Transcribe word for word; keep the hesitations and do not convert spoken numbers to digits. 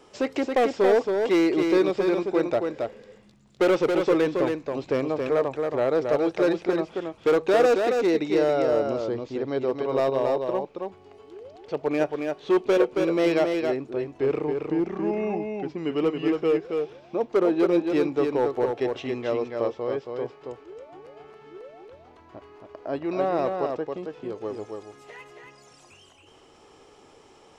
sé qué sé pasó, pasó que, que ustedes no se dieron cuenta. cuenta. Pero se pero puso se lento. lento. Ustedes no, claro, claro, claro, claro, está muy clarísimo. No. Pero claro, pero es que quería, quería, no sé, no sé irme de otro lado a otro. A otro. Se ponía, ponía súper, mega, mega lento. Ay, perro, perro, perro. Que si me ve la vieja. vieja. No, pero no, yo no entiendo, entiendo por qué chingados pasó esto. esto. Hay una, Hay una puerta, puerta aquí, aquí a huevo, huevo.